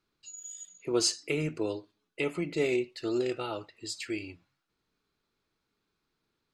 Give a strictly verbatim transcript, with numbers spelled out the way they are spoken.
He was able every day to live out his dream.